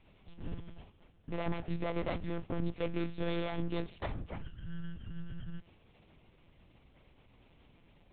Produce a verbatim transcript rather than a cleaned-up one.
Dramatizzare la sinfonica dei suoi angeli.